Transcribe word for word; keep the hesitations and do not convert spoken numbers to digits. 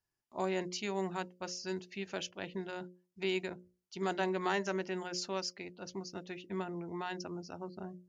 Orientierung hat, was sind vielversprechende Wege, die man dann gemeinsam mit den Ressorts geht. Das muss natürlich immer eine gemeinsame Sache sein.